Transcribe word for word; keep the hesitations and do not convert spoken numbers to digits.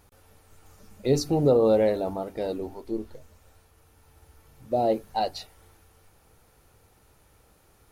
Es fundadora de la marca de lujo turca "By H".